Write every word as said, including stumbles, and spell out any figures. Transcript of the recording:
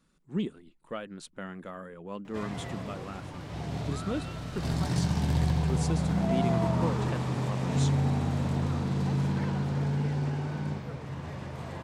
"Really?" cried Miss Berengaria, while Durham stood by laughing. "It is most perplexing to assist in the meeting of a quartet of lovers."